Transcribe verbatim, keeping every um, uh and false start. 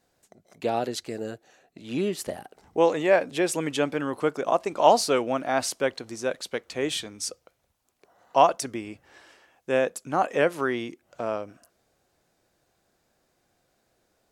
God is going to use that. Well, yeah, just let me jump in real quickly. I think also one aspect of these expectations ought to be that not every um,